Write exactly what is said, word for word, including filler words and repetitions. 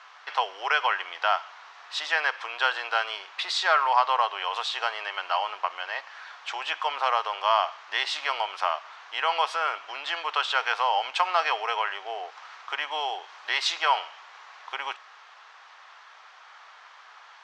더 오래 걸립니다. 시젠의 분자 진단이 피씨알로 하더라도 여섯 시간 이내면 나오는 반면에 조직 검사라던가 내시경 검사 이런 것은 문진부터 시작해서 엄청나게 오래 걸리고, 그리고 내시경 그리고